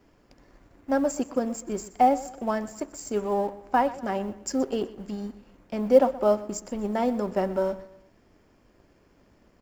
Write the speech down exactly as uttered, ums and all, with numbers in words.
Number sequence is S one six zero five nine two eight V and date of birth is twenty-ninth November